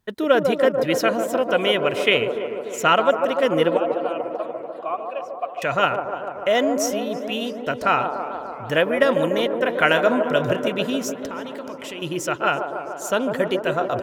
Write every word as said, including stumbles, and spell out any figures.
चतुरधिकद्विसहस्रतमे वर्षे सार्वत्रिकनिर्वाचनार्थं काङ्ग्रेस् पक्षः एन् C P तथा द्रविडमुन्नेत्रकळगम् प्रभृतिभिः स्थानिकपक्षैः सह सङ्घटितः अभवत्।